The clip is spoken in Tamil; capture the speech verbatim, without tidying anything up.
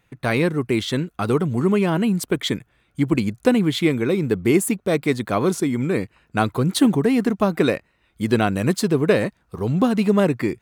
டயர் ரொட்டேஷன், அதோட முழுமையான இன்ஸ்பெக்ஷன், இப்படி இத்தனை விஷயங்கள இந்த பேசிக் பேக்கேஜ் கவர் செய்யும்னு நான் கொஞ்சம் கூட எதிர்பாக்கல. இது நான் நனைச்சத விட ரொம்ப அதிகமா இருக்கு!